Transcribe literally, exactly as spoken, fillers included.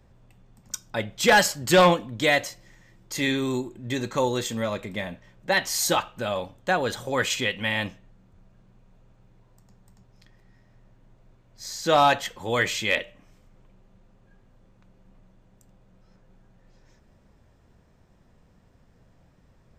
I just don't get to do the Coalition Relic again. That sucked, though. That was horseshit, man. Such horseshit.